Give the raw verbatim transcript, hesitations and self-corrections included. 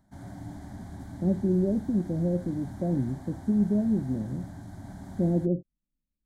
I've been waiting for her to respond for two days now, so I just